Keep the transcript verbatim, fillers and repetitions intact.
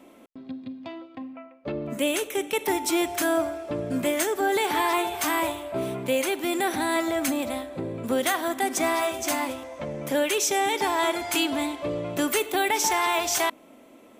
देख के तुझको दिल बोले हाय हाय, तेरे बिना हाल मेरा बुरा होता जाए जाए। थोड़ी शरारती मैं, तू भी थोड़ा शाय शाय।